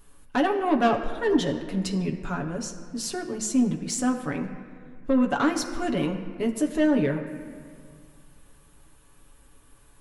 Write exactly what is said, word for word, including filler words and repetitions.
I don't know about pungent, continued Pybus, who certainly seemed to be suffering, but with the ice pudding, it's a failure.